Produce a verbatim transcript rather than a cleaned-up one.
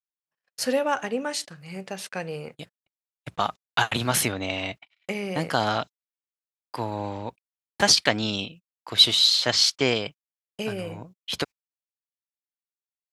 それはありましたね、確かに。ややっぱありますよね。ええ。なんか、こう、確かに、こう出社して、ええ。あの、人